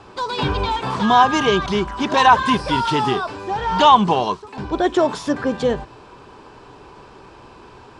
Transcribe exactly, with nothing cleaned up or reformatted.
Mavi renkli hiperaktif bir kedi. Gumball. Bu da çok sıkıcı.